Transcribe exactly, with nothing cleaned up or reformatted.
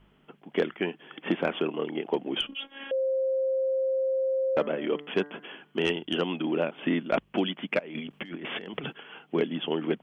pour quelqu'un, c'est ça seulement gain comme ressource. Travail fait, mais j'aime dire là, c'est la politique aérienne pure et simple, où ils sont joués